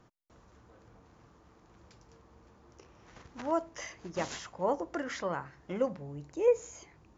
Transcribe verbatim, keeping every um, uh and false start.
вот я в школу пришла любуйтесь